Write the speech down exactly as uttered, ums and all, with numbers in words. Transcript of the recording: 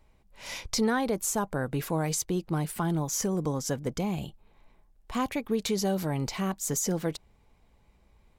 Tonight at supper, before I speak my final syllables of the day, Patrick reaches over and taps a silver...